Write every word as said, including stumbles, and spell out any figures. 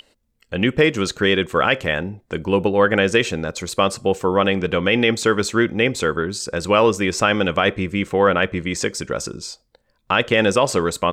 A new page was created for I CANN, the global organization that's responsible for running the domain name service root name servers, as well as the assignment of I P v four and I P v six addresses. I CANN is also responsible